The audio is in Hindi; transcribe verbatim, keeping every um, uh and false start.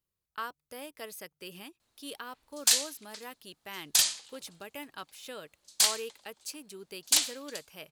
आप तय कर सकते हैं कि आपको रोज़मर्रा की पैंट, कुछ बटन अप शर्ट और एक अच्छे जूते की ज़रूरत है।